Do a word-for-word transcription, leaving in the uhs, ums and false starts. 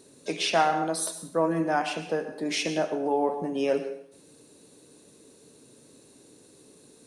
Ag searmanas bronnú náisiúnta dúiseanna a Lór na Níl.